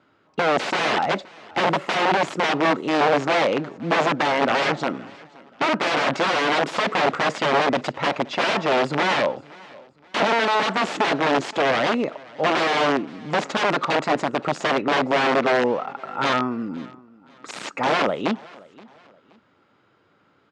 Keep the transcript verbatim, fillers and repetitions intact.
inside, and the phone he smuggled in his leg was a banned item. Not a bad idea, and I'm super impressed he remembered to pack a charger as well. And another smuggling story, although this time the contents of the prosthetic leg were a little um, scaly.